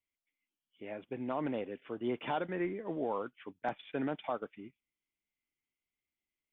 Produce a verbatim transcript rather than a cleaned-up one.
He has been nominated for the Academy Award for Best Cinematography.